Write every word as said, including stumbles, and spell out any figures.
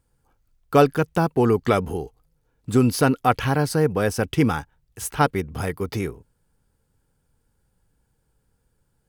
Calcutta polo club हो, जुन सन् अठार सय बयसट्ठीमा स्थापित भएको थियो।